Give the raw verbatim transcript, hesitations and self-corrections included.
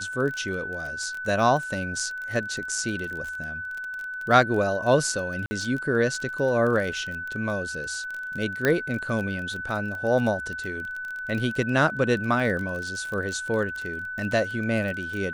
virtue it was that all things had succeeded with them. Raguel also, in his Eucharistical oration to Moses, made great encomiums upon the whole multitude, and he could not but admire Moses for his fortitude, and that humanity he had